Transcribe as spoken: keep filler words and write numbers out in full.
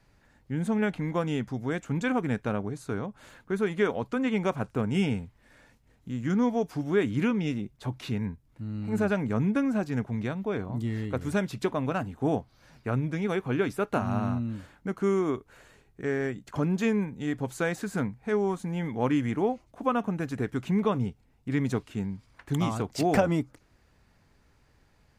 윤석열, 김건희 부부의 존재를 확인했다라고 했어요. 그래서 이게 어떤 얘기인가 봤더니 이 윤 후보 부부의 이름이 적힌 음. 행사장 연등 사진을 공개한 거예요. 예, 그러니까 예. 두 사람이 직접 간 건 아니고 연등이 거의 걸려 있었다. 음. 근데 그 에, 건진 이 법사의 스승 해우 스님 머리 위로 코바나 컨텐츠 대표 김건희 이름이 적힌 등이 아, 있었고. 직함이